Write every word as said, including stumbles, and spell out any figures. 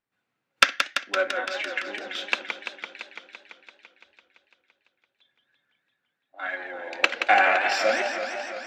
Webmaster Tools. I will add a site.